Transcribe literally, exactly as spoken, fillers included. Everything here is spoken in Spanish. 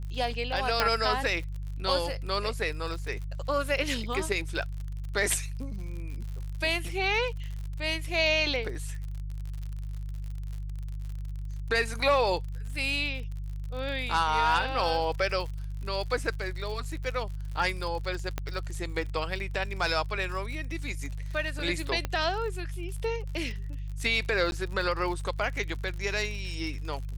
y alguien lo ah, va no, a atacar. No, no sé. No, se, no lo sé, no lo sé. O sea, ¿no? Que se infla. P S P S G, P S G L. Pez. Pez globo. Sí. Uy, ah, Dios. No, pero no, pues el pez globo sí, pero ay no, pero ese, lo que se inventó Angelita Animal le va a poner uno bien difícil. Pero eso Listo. No es inventado, eso existe. Sí, pero me lo rebuscó para que yo perdiera y, y no,